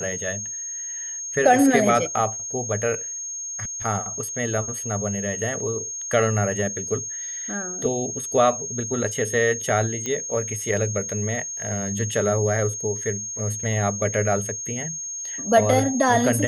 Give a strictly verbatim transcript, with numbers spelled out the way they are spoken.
रह जाए। फिर कर्ण न उसके रह बाद जाए। आपको बटर, हाँ उसमें लम्स ना बने रह जाएं, वो कड़क ना रह जाए बिल्कुल। हाँ। तो उसको आप बिल्कुल अच्छे से चाल लीजिए, और किसी अलग बर्तन में अ, जो चला हुआ है उसको फिर उसमें आप बटर डाल सकती हैं। और बटर डालने से